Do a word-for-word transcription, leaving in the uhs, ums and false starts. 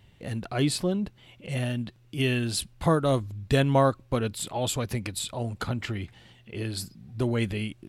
and Iceland, and is part of Denmark, but it's also, I think, its own country, is the way they